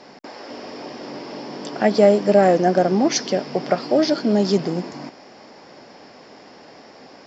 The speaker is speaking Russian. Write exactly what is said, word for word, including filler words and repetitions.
А я играю на гармошке у прохожих на еду.